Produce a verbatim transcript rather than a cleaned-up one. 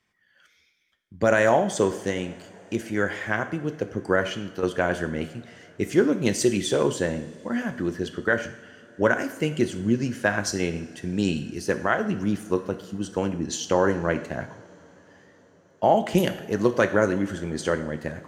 But I also think if you're happy with the progression that those guys are making, if you're looking at Sidy Sow saying, we're happy with his progression, what I think is really fascinating to me is that Riley Reiff looked like he was going to be the starting right tackle. All camp, it looked like Riley Reiff was going to be the starting right tackle.